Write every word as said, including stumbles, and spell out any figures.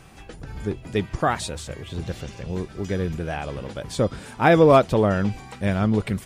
the, they process it, which is a different thing. We'll, we'll get into that a little bit. So I have a lot to learn, and I'm looking